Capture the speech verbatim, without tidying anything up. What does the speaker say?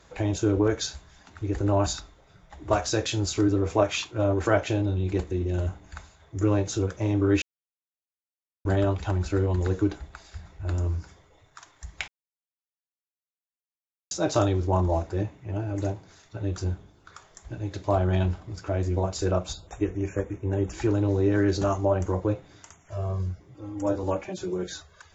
transfer works. You get the nice black sections through the reflection, uh, refraction, and you get the uh, brilliant sort of amberish brown coming through on the liquid. Um, that's only with one light there, you know. I don't don't need to don't need to play around with crazy light setups to get the effect that you need to fill in all the areas that aren't lighting properly. Um, the way the light transfer works